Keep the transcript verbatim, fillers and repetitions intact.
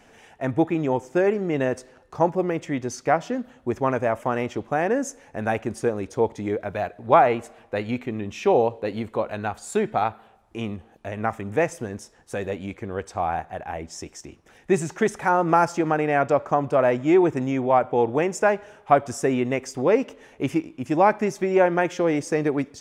and booking your thirty minute complimentary discussion with one of our financial planners, and they can certainly talk to you about ways that you can ensure that you've got enough super in enough investments so that you can retire at age sixty. This is Chris Carlin, master your money now dot com dot a u with a new Whiteboard Wednesday. Hope to see you next week. If you, if you like this video, make sure you send it with